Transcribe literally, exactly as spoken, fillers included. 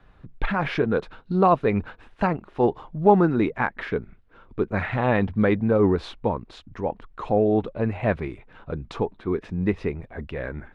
passionate, loving, thankful, womanly action. But the hand made no response, dropped cold and heavy, and took to its knitting again.